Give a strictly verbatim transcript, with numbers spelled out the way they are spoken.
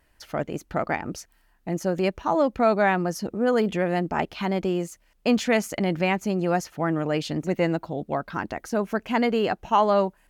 for these programs. And so the Apollo program was really driven by Kennedy's interest in advancing U S foreign relations within the Cold War context. So for Kennedy, Apollo